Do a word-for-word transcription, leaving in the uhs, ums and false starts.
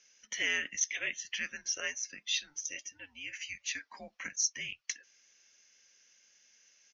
Altair is character-driven science fiction set in a near-future corporate state.